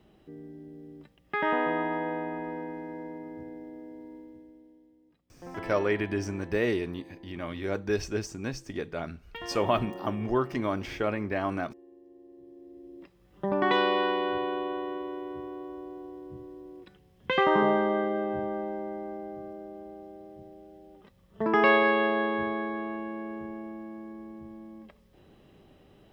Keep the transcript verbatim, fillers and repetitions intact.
Look how late it is in the day, and you, you know, you had this, this, and this to get done. So I'm I'm working on shutting down that.